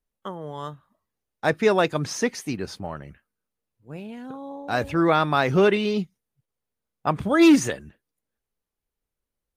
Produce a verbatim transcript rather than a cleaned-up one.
Oh, I feel like I'm sixty this morning. Well, I threw on my hoodie. I'm freezing.